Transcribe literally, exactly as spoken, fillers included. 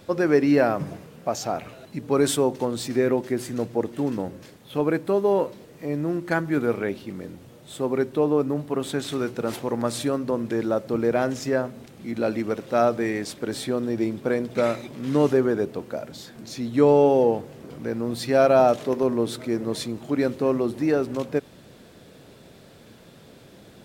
No debería pasar y por eso considero que es inoportuno, sobre todo en un cambio de régimen, sobre todo en un proceso de transformación donde la tolerancia y la libertad de expresión y de imprenta no debe de tocarse. Si yo denunciara a todos los que nos injurian todos los días, no te